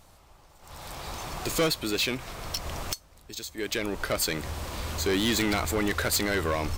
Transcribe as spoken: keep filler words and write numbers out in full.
The first position is just for your general cutting, so you're using that for when you're cutting overarm.